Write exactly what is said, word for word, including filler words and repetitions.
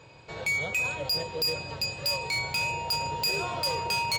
Hah?